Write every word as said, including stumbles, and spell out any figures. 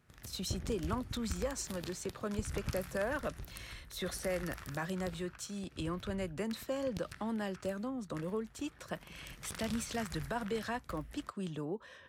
suscité l'enthousiasme de ses premiers spectateurs. Sur scène, Marina Viotti et Antoinette Denfeld en alternance dans le rôle titre, Stanislas de Barbeyrac en Pic Willow,